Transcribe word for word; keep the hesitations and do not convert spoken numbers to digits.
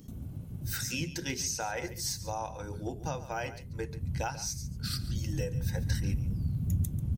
Friedrich Seitz war europaweit mit Gastspielen vertreten.